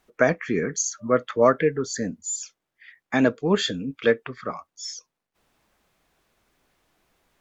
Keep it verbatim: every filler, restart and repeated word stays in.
Patriots were thwarted since, and a portion fled to France.